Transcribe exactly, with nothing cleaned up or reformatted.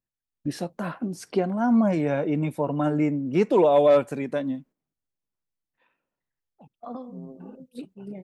Bisa tahan sekian lama ya ini formalin, gitu loh awal ceritanya. Oh, iya